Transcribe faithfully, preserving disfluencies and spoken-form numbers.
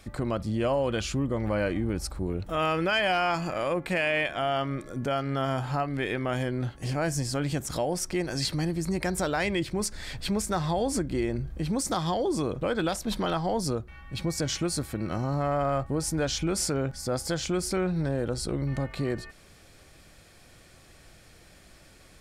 gekümmert. Yo, der Schulgang war ja übelst cool. Ähm, naja, okay, ähm, dann äh, haben wir immerhin... Ich weiß nicht, soll ich jetzt rausgehen? Also ich meine, wir sind hier ganz alleine. Ich muss, ich muss nach Hause gehen. Ich muss nach Hause. Leute, lasst mich mal nach Hause. Ich muss den Schlüssel finden. Ah, wo ist denn der Schlüssel? Ist das der Schlüssel? Nee, das ist irgendein Paket.